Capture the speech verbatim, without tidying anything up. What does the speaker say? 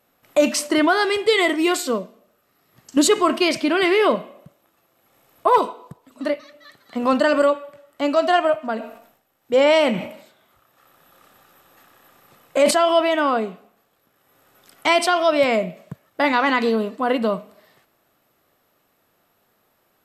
extremadamente nervioso. No sé por qué, es que no le veo. ¡Oh! Encontré. Encontré al bro. Encontré al bro. Vale. Bien. He hecho algo bien hoy. He hecho algo bien. Venga, ven aquí, güey. Guarrito.